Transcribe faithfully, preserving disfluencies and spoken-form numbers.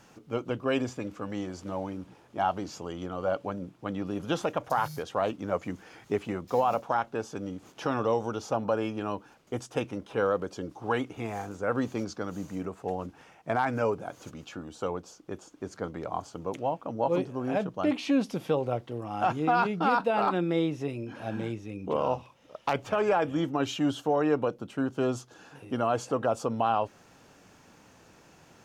The, the greatest thing for me is knowing, obviously, you know, that when, when you leave, just like a practice, right? You know, if you if you go out of practice and you turn it over to somebody, you know, it's taken care of, it's in great hands, everything's going to be beautiful, and and I know that to be true. So it's it's it's going to be awesome. But welcome, welcome well, to the Leadership Line. Big shoes to fill, Doctor Ron. You, you, you've done an amazing, amazing job. Well, I tell you, I'd leave my shoes for you, but the truth is, you know, I still got some miles.